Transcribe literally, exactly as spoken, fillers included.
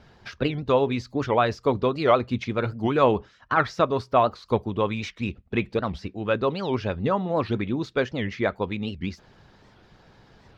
Šprintový skúšal aj skok do diaľky či vrch guľov, až sa dostal k skoku do výšky, pri ktorom si uvedomil, že v ňom môže byť úspešnejší ako v iných disciplínach.